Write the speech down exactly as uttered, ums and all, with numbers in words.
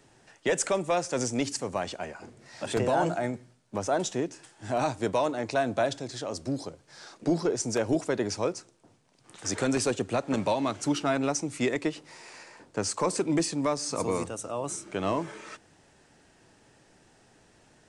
Jetzt kommt was, das ist nichts für Weicheier. Was wir bauen ein, was ansteht? Ja, wir bauen einen kleinen Beistelltisch aus Buche. Buche ist ein sehr hochwertiges Holz. Sie können sich solche Platten im Baumarkt zuschneiden lassen, viereckig. Das kostet ein bisschen was, aber... So sieht das aus. Genau.